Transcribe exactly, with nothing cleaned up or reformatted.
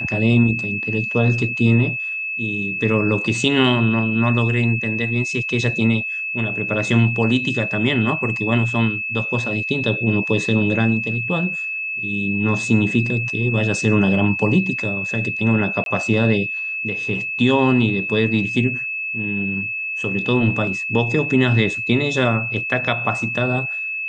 académica, intelectual que tiene, y, pero lo que sí no, no, no logré entender bien si es que ella tiene una preparación política también, ¿no? Porque bueno, son dos cosas distintas. Uno puede ser un gran intelectual y no significa que vaya a ser una gran política, o sea, que tenga una capacidad de, de gestión y de poder dirigir, mm, sobre todo un país. ¿Vos qué opinas de eso? ¿Tiene ella, está capacitada